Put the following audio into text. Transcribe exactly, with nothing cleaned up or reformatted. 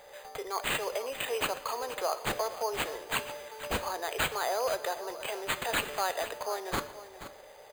did not show any trace of common drugs or poisons. Yohanna Ismail, a government chemist, testified at the coroner's